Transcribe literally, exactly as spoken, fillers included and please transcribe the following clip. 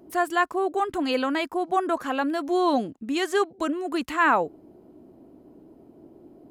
फिसाज्लाखौ गन्थं एल'नायखौ बन्द खालामनो बुं। बियो जोबोद मुगैथाव!